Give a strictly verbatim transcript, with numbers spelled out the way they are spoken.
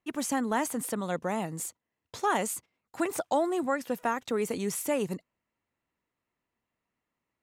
eighty percent less than similar brands. Plus, Quince only works with factories that use safe and